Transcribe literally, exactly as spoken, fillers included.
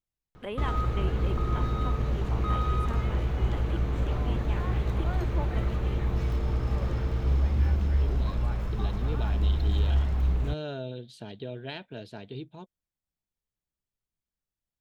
Đấy là để để cũng là cho mình lý do tại vì sao mà mình lại thích thích nghe nhạc này, thích hip hop là như thế. Đúng rồi, tức là những cái bài này thì à, nó xài cho rap là xài cho hip hop.